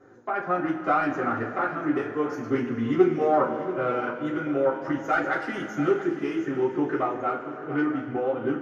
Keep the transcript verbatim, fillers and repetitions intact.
five hundred times, and I have five hundred networks, it's going to be even more, uh, even more precise. Actually, it's not the case, and we'll talk about that a little bit more, a little